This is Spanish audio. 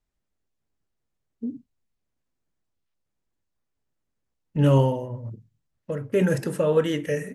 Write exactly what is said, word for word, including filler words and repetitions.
No, ¿por qué no es tu favorita?